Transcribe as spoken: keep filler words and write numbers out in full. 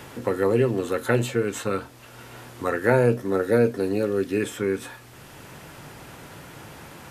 Поговорил, но заканчивается. Моргает, моргает, на нервы действует.